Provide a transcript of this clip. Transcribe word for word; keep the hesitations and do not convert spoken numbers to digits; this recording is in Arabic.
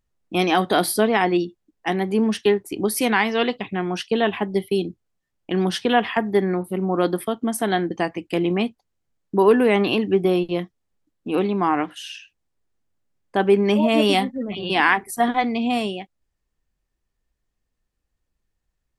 يعني او تأثري عليه. انا دي مشكلتي. بصي انا عايزه اقولك احنا المشكله لحد فين. المشكله لحد انه في المرادفات مثلا بتاعت الكلمات، بقوله يعني ايه البدايه، يقولي معرفش. طب هو النهايه بياخد منه هي مجهود. عكسها النهايه.